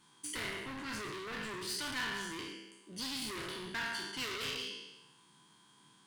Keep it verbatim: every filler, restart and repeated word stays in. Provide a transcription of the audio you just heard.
Système composé de modules standardisés, divisé entre une partie théorique